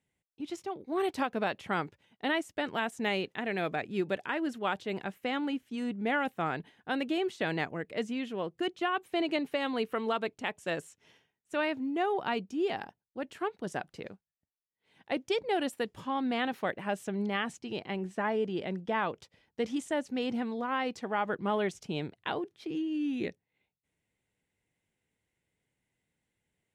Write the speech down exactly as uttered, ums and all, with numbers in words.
You just don't want to talk about Trump. And I spent last night, I don't know about you, but I was watching a Family Feud marathon on the Game Show Network, as usual. Good job, Finnegan family from Lubbock, Texas. So I have no idea what Trump was up to. I did notice that Paul Manafort has some nasty anxiety and gout that he says made him lie to Robert Mueller's team. Ouchie.